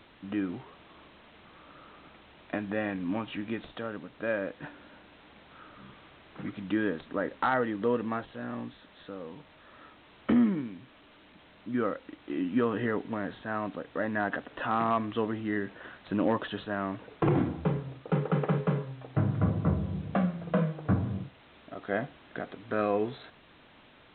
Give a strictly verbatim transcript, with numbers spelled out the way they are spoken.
do. And then once you get started with that, you can do this. Like, I already loaded my sounds, so you're you'll hear when it sounds. Like right now I got the toms over here. It's an orchestra sound. Okay, got the bells.